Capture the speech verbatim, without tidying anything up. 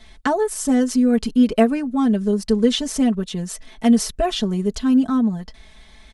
Alice says you are to eat every one of those delicious sandwiches, and especially the tiny omelette.